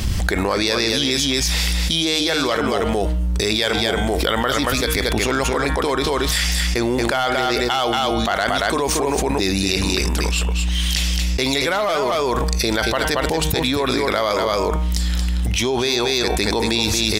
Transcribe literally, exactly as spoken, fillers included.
que no había de diez, y ella lo armó. armó. Ella armó. armó. Armar significa que puso los conectores en un cable de audio para, para micrófono de diez metros. En el grabador, en la parte posterior del grabador, yo veo que tengo mis